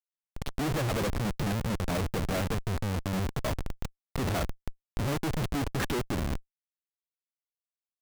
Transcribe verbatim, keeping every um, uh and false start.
Diese habe das im Finanzenbereich der Börse Zitat: Die heutige Stufe bestätigen.